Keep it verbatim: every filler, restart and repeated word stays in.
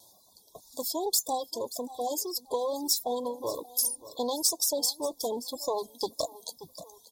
The film's title comprises Bowen's final words, an unsuccessful attempt to hold the dot.